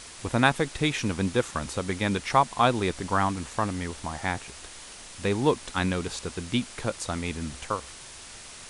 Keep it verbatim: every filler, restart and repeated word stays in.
With an affectation of indifference, I began to chop idly at the ground in front of me with my hatchet. They looked, I noticed, at the deep cuts I made in the turf.